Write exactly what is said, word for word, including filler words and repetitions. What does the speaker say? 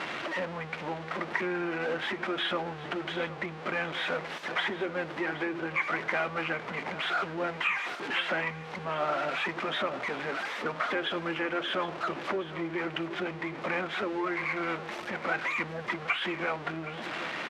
É muito bom porque a situação do desenho de imprensa, precisamente de há dez anos para cá, mas já tinha começado antes, está em uma situação, quer dizer, eu pertenço a uma geração que pôde viver do desenho de imprensa, hoje é praticamente impossível de